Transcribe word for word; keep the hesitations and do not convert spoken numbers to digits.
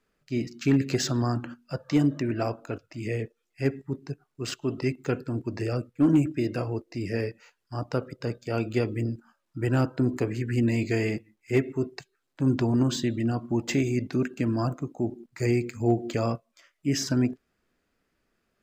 कि चील के समान अत्यंत विलाप करती है। हे पुत्र, उसको देखकर तुमको दया क्यों नहीं पैदा होती है? माता पिता की आज्ञा बिन बिना तुम कभी भी नहीं गए। हे पुत्र, तुम दोनों से बिना पूछे ही दूर के मार्ग को गए हो क्या? इस समय